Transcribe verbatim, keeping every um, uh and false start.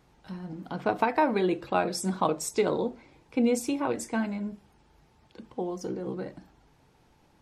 Um, if I go really close and hold still, can you see how it's going in the pores a little bit?